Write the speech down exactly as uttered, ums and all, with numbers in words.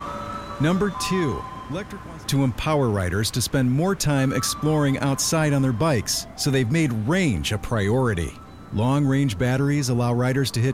Number two, Lectric wants to empower riders to spend more time exploring outside on their bikes, so they've made range a priority. Long-range batteries allow riders to hit